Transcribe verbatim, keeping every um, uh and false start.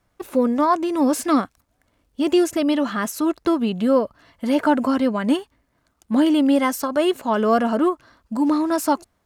Phone नदिनुहोस् न। यदि उसले मेरो हाँसउठ्दो भिडियो रेकर्ड गऱ्यो भने मैले मेरा सबै फलोअरहरू गुमाउन सक्